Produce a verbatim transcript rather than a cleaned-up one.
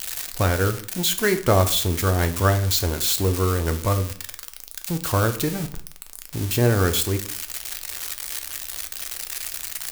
Platter and scraped off some dry grass and a sliver and a bug, and carved it up generously.